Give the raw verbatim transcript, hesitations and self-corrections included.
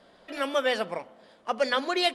நம்ம பேச போகிறோம். அப்போ நம்முடைய